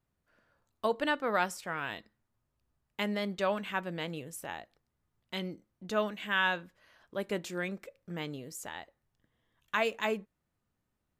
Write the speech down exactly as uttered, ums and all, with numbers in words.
Open up a restaurant and then don't have a menu set and don't have like a drink menu set. I I